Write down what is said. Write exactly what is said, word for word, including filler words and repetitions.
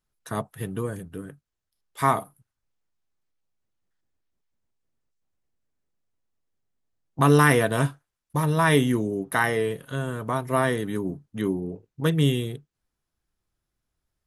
ครับเห็นด้วยเห็นด้วยภาพบ้านไร่อะนะบ้านไร่อยู่ไกลเออบ้านไร่อยู่อยู่ไม่มี